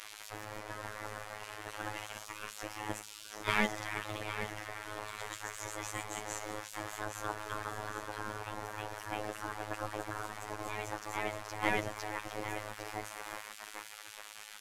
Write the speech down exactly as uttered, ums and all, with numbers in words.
There is a